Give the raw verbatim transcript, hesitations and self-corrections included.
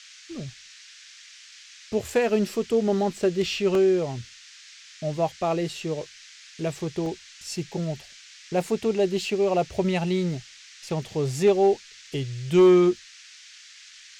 Ouais. Pour faire une photo au moment de sa déchirure, on va en reparler sur la photo, c'est contre. La photo de la déchirure, la première ligne, c'est entre zéro et deux.